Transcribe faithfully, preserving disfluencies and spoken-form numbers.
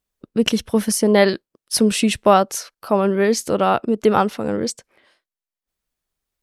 wirklich professionell zum Skisport kommen willst oder mit dem anfangen willst?